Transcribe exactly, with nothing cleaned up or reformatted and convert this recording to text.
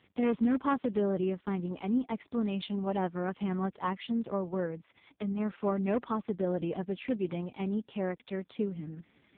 There is no possibility of finding any explanation whatever of Hamlet's actions or words, and therefore no possibility of attributing any character to him.